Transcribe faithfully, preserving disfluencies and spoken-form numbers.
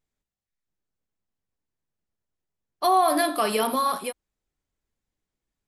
ああ、なんか山、山、